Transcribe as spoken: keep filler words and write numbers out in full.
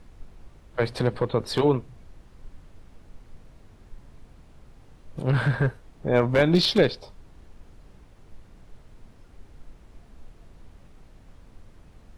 Vielleicht Teleportation. Ja, wäre nicht schlecht.